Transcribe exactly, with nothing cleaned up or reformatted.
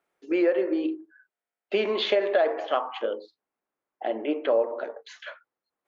be very weak, thin shell type structures, and it all collapsed.